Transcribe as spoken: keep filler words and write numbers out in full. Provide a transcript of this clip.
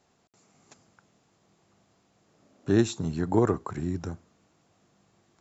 песни егора крида